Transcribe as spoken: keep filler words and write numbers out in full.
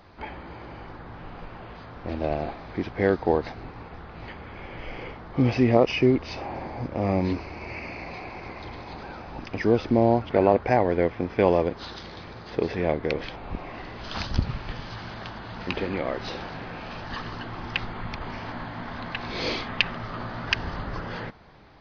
and a piece of paracord. We'll see how it shoots. Um, it's real small. It's got a lot of power though from the feel of it. So we'll see how it goes. From ten yards.